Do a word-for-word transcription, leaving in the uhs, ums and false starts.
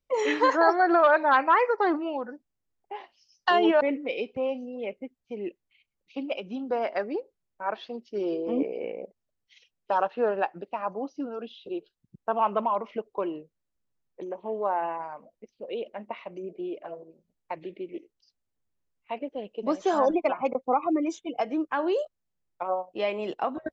أنتِ فاهمة اللي هو أنا أنا عايزة تيمور. أيوه. وفيلم إيه تاني يا ستي ال فيلم قديم بقى أوي، ما أعرفش أنتِ إمم. تعرفيه والّا لأ، بتاع بوسي ونور الشريف، طبعًا ده معروف للكل، اللي هو اسمه إيه، أنت حبيبي أو حبيبي ليه، حاجة زي كده بُصّي مش هاقول لِك على عارفة. حاجة، بصراحة ما ليش في القديم أوي، آه. يعني الأبيض